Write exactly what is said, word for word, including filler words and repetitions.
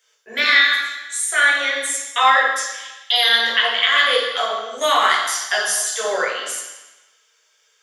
math, science, art, and I've added a lot of stories.